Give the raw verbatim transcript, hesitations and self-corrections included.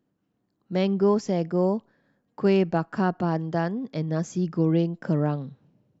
Mango Sago Kueh Bakar Pandan and Nasi Goreng Kerang